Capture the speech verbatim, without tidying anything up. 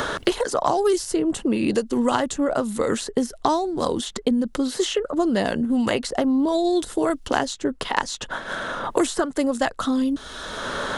It has always seemed to me that the writer of verse is almost in the position of a man who makes a mold for a plaster cast, or something of that kind.